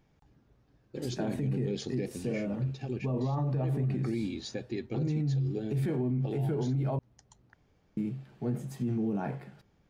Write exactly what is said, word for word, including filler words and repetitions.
There is no universal it, definition uh, of intelligence. Well, round, I Everyone think agrees that the ability I mean, to learn if it were, if it were me, I wanted to be more like